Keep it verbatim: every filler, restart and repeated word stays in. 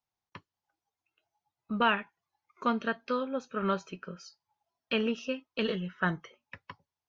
Bart, contra todos los pronósticos, elige el elefante.